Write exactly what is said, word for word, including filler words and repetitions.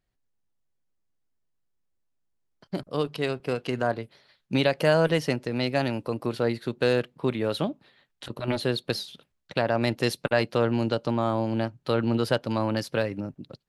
Ok, ok, ok, dale. Mira que adolescente me gané un concurso ahí súper curioso. Tú conoces, pues, claramente Sprite, todo el mundo ha tomado una, todo el mundo se ha tomado una Sprite, ¿no?